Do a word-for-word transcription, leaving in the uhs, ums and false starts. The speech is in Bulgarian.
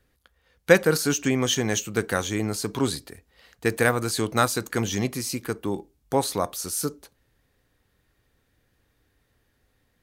Петър също имаше нещо да каже и на съпрузите. Те трябва да се отнасят към жените си като по-слаб със съд.